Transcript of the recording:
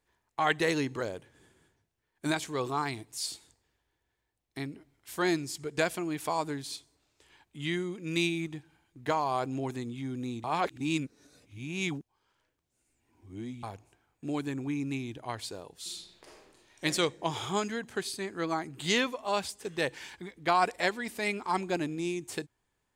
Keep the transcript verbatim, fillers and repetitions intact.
our daily bread. And that's reliance. And friends, but definitely fathers, you need God more than you need God. More than we need ourselves. And so one hundred percent reliant. Give us today, God, everything I'm going to need to